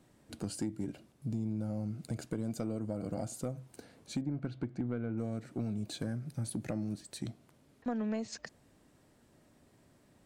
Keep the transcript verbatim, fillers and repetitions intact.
posibil din uh, experiența lor valoroasă și din perspectivele lor unice asupra muzicii. Mă numesc